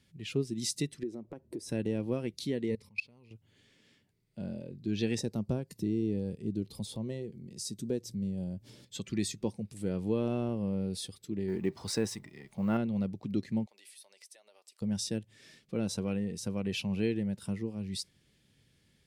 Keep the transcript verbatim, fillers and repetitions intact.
les choses, lister tous les impacts que ça allait avoir et qui allait être en charge euh, de gérer cet impact et, euh, et de le transformer. Mais c'est tout bête, mais euh, sur tous les supports qu'on pouvait avoir, euh, sur tous les, les process qu'on a. Nous, on a beaucoup de documents qu'on diffuse en externe, la partie commerciale. Voilà, savoir les, savoir les changer, les mettre à jour, ajuster.